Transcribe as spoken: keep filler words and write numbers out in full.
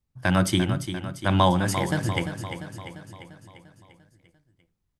Và nó chín là màu nó sẽ rất là đẹp.